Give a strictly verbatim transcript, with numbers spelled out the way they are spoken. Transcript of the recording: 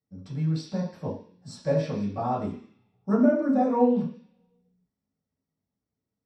to be respectful, especially Bobby. Remember that old